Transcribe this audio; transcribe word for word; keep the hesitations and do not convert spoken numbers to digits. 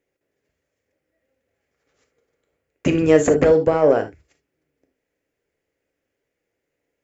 ты меня задолбала